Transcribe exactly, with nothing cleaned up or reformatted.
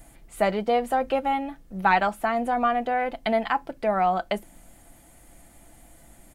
Sedatives are given, vital signs are monitored, and an epidural is